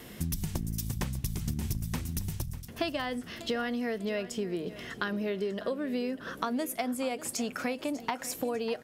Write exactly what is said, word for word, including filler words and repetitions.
Hey guys, Joanne here with Newegg T V. I'm here to do an overview on this N Z X T Kraken X forty